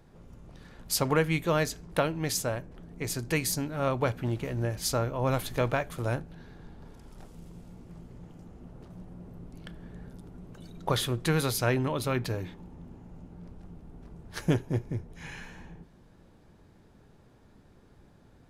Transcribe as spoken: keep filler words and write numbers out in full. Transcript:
So whatever you guys, don't miss that. It's a decent uh, weapon you get in there, so I will have to go back for that. Question: do as I say, not as I do.